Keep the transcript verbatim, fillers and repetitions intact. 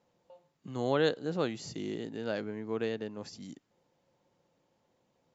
no that that's what you say then like when we go there then no seat